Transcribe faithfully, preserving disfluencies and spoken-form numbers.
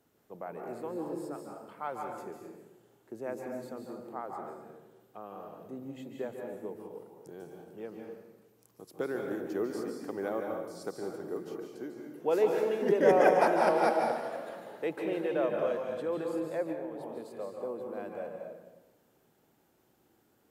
about it, as long as it's something positive, because it has to be something positive, uh, then you should definitely go for it. Yeah. Yeah, man. It's better than being Jodeci coming out and stepping into the goat shit, too. Well, they cleaned it up, you know. They cleaned it up, but Jodeci, everyone was pissed off. They was mad that